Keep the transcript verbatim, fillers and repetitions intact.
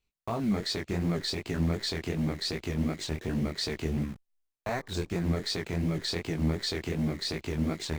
Un-Mexican, Mexican, Mexican, Mexican, Mexican, Mexican. Mexican, Mexican, Mexican, Mexican, Mexican, Mexican.